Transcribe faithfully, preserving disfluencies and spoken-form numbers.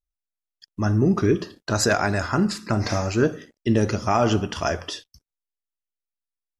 Man munkelt, dass er eine Hanfplantage in der Garage betreibt.